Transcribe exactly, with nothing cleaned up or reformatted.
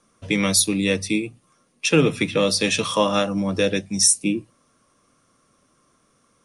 بی‌مسئولیتی؟ چرا به فکر آسایش خواهر و مادرت نیستی؟